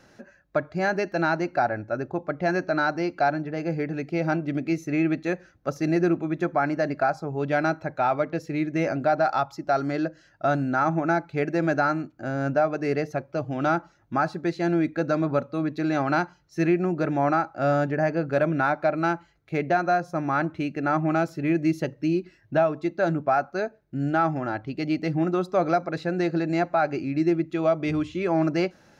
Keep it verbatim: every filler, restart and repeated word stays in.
ਪੱਠਿਆਂ ਦੇ ਤਣਾਅ ਦੇ ਕਾਰਨ, ਤਾਂ ਦੇਖੋ ਪੱਠਿਆਂ ਦੇ ਤਣਾਅ ਦੇ ਕਾਰਨ ਜਿਹੜੇ ਹੈਗੇ ਹੇਠ ਲਿਖੇ ਹਨ, ਜਿਵੇਂ ਕਿ ਸਰੀਰ ਵਿੱਚ ਪਸੀਨੇ ਦੇ ਰੂਪ ਵਿੱਚ ਪਾਣੀ ਦਾ ਨਿਕਾਸ ਹੋ ਜਾਣਾ, ਥਕਾਵਟ, ਸਰੀਰ ਦੇ ਅੰਗਾਂ ਦਾ ਆਪਸੀ ਤਾਲਮੇਲ ਨਾ ਹੋਣਾ, ਖੇਡ ਦੇ ਮੈਦਾਨ ਦਾ ਵਧੇਰੇ ਸਖਤ ਹੋਣਾ, ਮਾਸਪੇਸ਼ੀਆਂ ਨੂੰ ਇੱਕਦਮ ਵਰਤੋਂ ਵਿੱਚ ਲਿਆਉਣਾ, ਸਰੀਰ ਨੂੰ ਗਰਮਾਉਣਾ ਜਿਹੜਾ ਹੈਗਾ ਗਰਮ ਨਾ ਕਰਨਾ, ਖੇਡਾਂ ਦਾ ਸਮਾਨ ਠੀਕ ਨਾ ਹੋਣਾ, ਸਰੀਰ ਦੀ ਸ਼ਕਤੀ ਦਾ ਉਚਿਤ ਅਨੁਪਾਤ ਨਾ ਹੋਣਾ। ਠੀਕ ਹੈ ਜੀ। ਤੇ ਹੁਣ ਦੋਸਤੋ ਅਗਲਾ ਪ੍ਰਸ਼ਨ ਦੇਖ ਲੈਂਦੇ ਹਾਂ, ਭਾਗ ਈਡੀ ਦੇ ਵਿੱਚੋਂ ਆ ਬੇਹੋਸ਼ੀ ਆਉਣ ਦੇ